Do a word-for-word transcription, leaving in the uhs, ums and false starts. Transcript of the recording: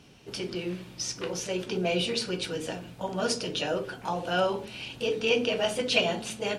to do school safety measures, which was a, almost a joke, although it did give us a chance then